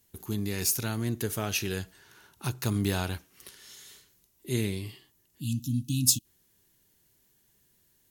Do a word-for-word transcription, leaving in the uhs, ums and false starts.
quindi è estremamente facile a cambiare. E in compenso